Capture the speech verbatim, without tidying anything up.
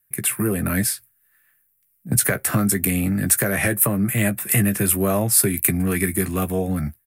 It's really nice. It's got tons of gain. It's got a headphone amp in it as well, so you can really get a good level and